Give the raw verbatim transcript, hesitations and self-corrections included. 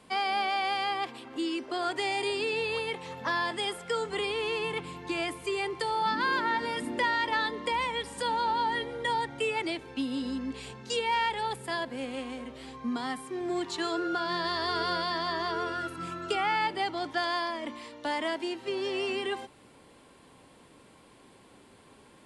Y poder ir a descubrir que siento al estar ante el sol no tiene fin. Quiero saber más, mucho más, que debo dar para vivir.